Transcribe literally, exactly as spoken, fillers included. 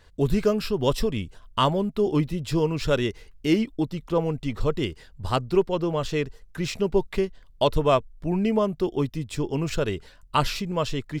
অধিকাংশ বছরই আমন্ত ঐতিহ্য অনুসারে, এই অতিক্রমণটি ঘটে ভাদ্রপদ মাসের কৃষ্ণ পক্ষে অথবা পূর্ণিমান্ত ঐতিহ্য অনুসারে আশ্বিন মাসে।